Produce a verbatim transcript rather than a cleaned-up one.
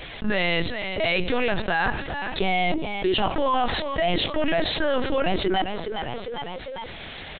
ε, και όλα αυτά, και πίσω από αυτές πολλές φορές είναι